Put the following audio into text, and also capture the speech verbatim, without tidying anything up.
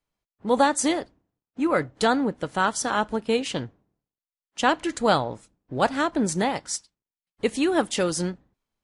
Well, that's it. You are done with the FAFSA application. Chapter twelve. What happens next? If you have chosen